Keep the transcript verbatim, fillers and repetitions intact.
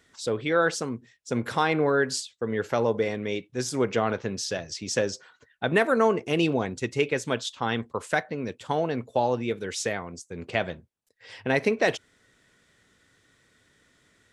So here are some, some kind words from your fellow bandmate. This is what Jonathan says. He says, I've never known anyone to take as much time perfecting the tone and quality of their sounds than Kevin. And I think that